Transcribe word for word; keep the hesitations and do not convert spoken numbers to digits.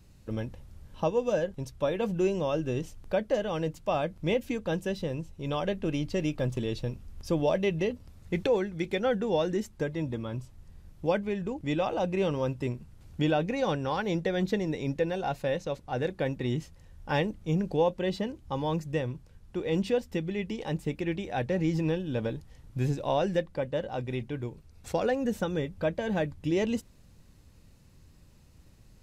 However, in spite of doing all this, Qatar on its part made few concessions in order to reach a reconciliation. So what it did? It told, we cannot do all these thirteen demands. What we'll do? We'll all agree on one thing. We'll agree on non-intervention in the internal affairs of other countries and in cooperation amongst them to ensure stability and security at a regional level. This is all that Qatar agreed to do. Following the summit, Qatar had clearly